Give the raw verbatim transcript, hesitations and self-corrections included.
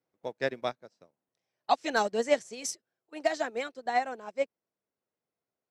qualquer embarcação. Ao final do exercício, o engajamento da aeronave